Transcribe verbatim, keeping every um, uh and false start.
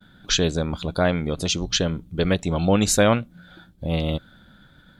כשזה מחלקה עם יועצי שיווק שהם באמת עם המון ניסיון,